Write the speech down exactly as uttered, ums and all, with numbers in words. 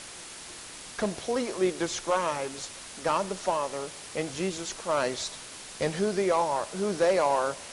completely describes God the Father and Jesus Christ and who they are, who they are